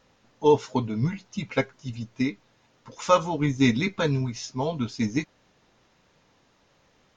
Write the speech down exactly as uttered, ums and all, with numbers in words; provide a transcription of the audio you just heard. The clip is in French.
offre de multiples activités pour favoriser l'épanouissement de ses étudiants.